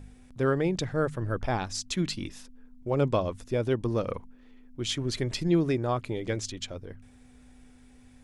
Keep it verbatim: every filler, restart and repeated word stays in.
There remained to her from her past two teeth, one above, the other below, which she was continually knocking against each other.